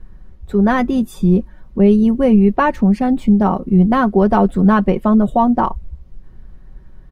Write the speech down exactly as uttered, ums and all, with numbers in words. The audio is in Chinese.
祖纳地奇为一位于八重山群岛与纳国岛祖纳北方的荒岛。